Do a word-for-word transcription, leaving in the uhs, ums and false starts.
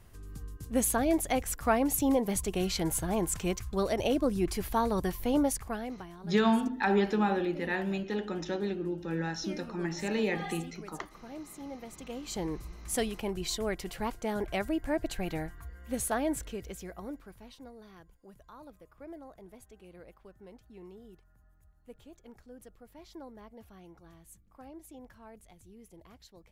The ScienceX Crime Scene Investigation Science Kit will enable you to follow the famous crime biologist. John había tomado literalmente el control del grupo en los asuntos comerciales y artísticos. Crime scene investigation, so you can be sure to track down every perpetrator. The Science Kit is your own professional lab with all of the criminal investigator equipment you need. The kit includes a professional magnifying glass, crime scene cards as used in actual